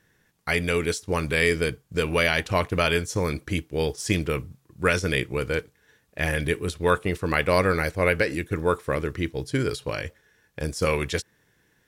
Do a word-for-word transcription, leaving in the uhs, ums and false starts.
I noticed one day that the way I talked about insulin, people seemed to resonate with it, and it was working for my daughter. And I thought, I bet you could work for other people too this way. And so just